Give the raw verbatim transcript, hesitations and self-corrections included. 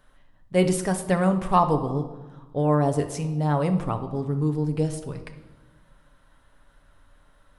They discussed their own probable, or as it seemed now improbable, removal to Guestwick.